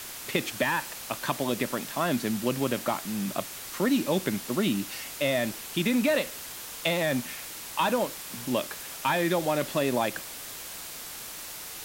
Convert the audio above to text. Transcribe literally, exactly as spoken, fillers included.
pitch back a couple of different times, and Wood would have gotten a pretty open three, and he didn't get it. And I don't, look, I don't want to play like